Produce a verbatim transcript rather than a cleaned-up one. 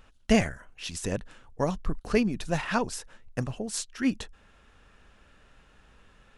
"There," she said, "or I'll proclaim you to the house and the whole street."